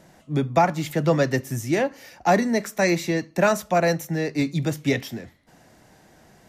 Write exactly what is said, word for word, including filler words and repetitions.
bardziej świadome decyzje, a rynek staje się transparentny i bezpieczny.